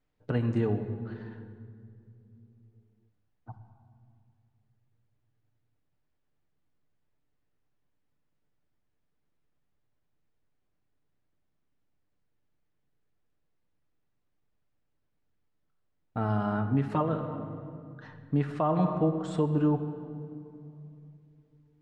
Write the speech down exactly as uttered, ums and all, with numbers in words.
Prendeu. Ah, me fala, me fala um pouco sobre o